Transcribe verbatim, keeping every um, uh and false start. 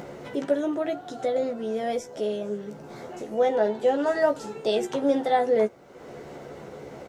Y perdón por quitar el video, es que, bueno, yo no lo quité, es que mientras les